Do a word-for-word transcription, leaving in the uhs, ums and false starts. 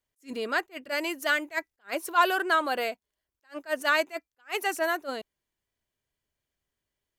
Cinema थेटरांनी जाण्ट्यांक कांयच वालोर ना मरे, तांकां जाय तें कांयच आसना थंय.